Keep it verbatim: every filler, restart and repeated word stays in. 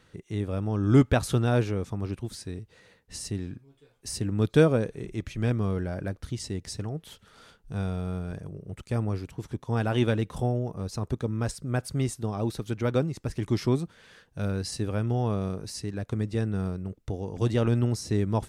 est vraiment le personnage. Enfin, moi, je trouve c'est c'est le moteur, c'est le moteur et, et puis même euh, la, l'actrice est excellente. Euh, en tout cas, moi, je trouve que quand elle arrive à l'écran, euh, c'est un peu comme Mas- Matt Smith dans House of the Dragon. Il se passe quelque chose. Euh, c'est vraiment, euh, c'est la comédienne. Euh, donc, pour redire le nom, c'est Morph